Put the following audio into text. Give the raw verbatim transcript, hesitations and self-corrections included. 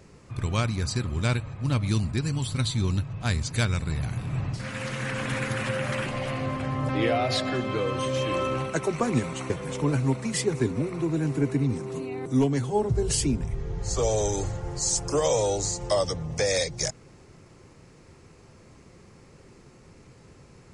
Probar y hacer volar un avión de demostración a escala real. The Oscar goes to... Acompáñenos con las noticias del mundo del entretenimiento. Lo mejor del cine. So, Skrulls are the bad guys.